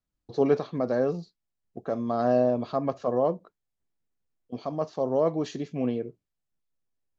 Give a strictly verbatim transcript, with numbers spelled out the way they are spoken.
بطولة أحمد عز، وكان معاه محمد فراج. ومحمد فراج وشريف منير.